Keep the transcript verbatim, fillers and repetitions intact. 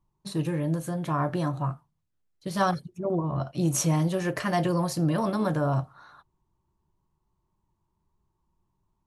随着人的增长而变化。就像其实我以前就是看待这个东西没有那么的